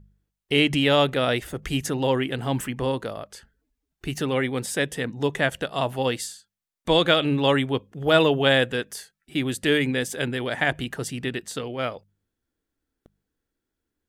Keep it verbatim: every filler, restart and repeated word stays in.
A D R guy for Peter Lorre and Humphrey Bogart. Peter Lorre once said to him, look after our voice. Bogart and Lorre were well aware that he was doing this, and they were happy because he did it so well.